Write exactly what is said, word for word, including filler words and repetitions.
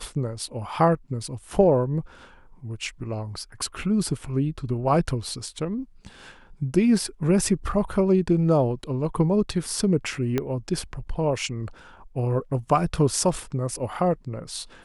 softness or hardness of form, which belongs exclusively to the vital system, these reciprocally denote a locomotive symmetry or disproportion, or a vital softness or hardness,